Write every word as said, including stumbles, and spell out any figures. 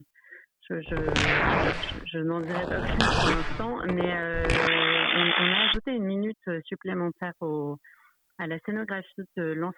je, je, je, je n'en dirai pas plus pour l'instant, mais euh, on, on a ajouté une minute supplémentaire au, à la scénographie de l'ancien